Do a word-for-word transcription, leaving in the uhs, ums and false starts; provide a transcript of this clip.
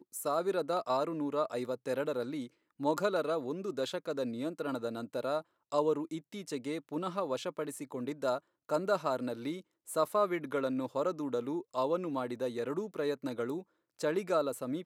ಸಾವಿರದ ಆರುನೂರ ಐವತ್ತೆರಡರಲ್ಲಿ, ಮೊಘಲರ ಒಂದು ದಶಕದ ನಿಯಂತ್ರಣದ ನಂತರ, ಅವರು ಇತ್ತೀಚೆಗೆ ಪುನಃ ವಶಪಡಿಸಿಕೊಂಡಿದ್ದ ಕಂದಹಾರ್ನಲ್ಲಿ ಸಫಾವಿಡ್ಗಳನ್ನು ಹೊರದೂಡಲು ಅವನು ಮಾಡಿದ ಎರಡೂ ಪ್ರಯತ್ನಗಳು ಚಳಿಗಾಲ ಸಮೀಪಿಸುತ್ತಿದ್ದಂತೆ